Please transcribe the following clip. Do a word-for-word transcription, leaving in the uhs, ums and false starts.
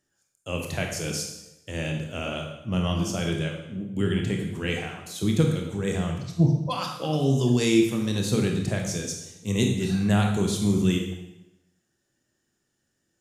of Texas, and uh, my mom decided that we were going to take a Greyhound. So we took a Greyhound all the way from Minnesota to Texas, and it did not go smoothly